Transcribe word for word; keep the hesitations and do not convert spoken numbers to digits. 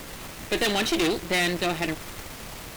But then once you do, then go ahead and